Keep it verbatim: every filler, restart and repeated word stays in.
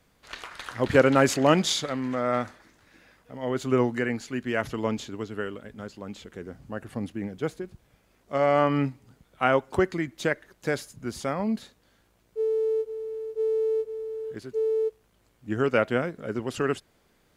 I hope you had a nice lunch. I'm, uh, I'm always a little getting sleepy after lunch. It was a very nice lunch. Okay, the microphone's being adjusted. Um, I'll quickly check, test the sound. Is it? You heard that, right? It was sort of.